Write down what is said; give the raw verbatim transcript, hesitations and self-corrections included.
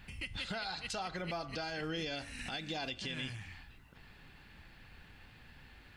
Talking about diarrhea. I got it, Kenny.